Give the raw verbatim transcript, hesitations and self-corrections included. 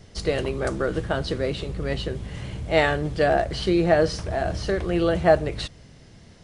Standing member of the Conservation Commission, and uh, she has uh, certainly had an extreme